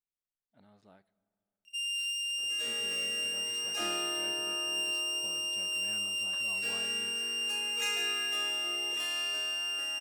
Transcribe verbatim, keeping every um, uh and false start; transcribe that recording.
And I was like, it's super weird, but I just like made a joke of it because we just always joke around. I was like, oh, why are you